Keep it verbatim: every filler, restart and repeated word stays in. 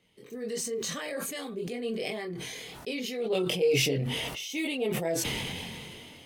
through this entire film, beginning to end, is your location. Shooting impressed.